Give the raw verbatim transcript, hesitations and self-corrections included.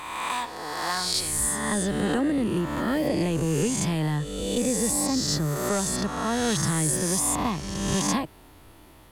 As a predominantly private label retailer, it is essential for us to prioritize the respect, protect,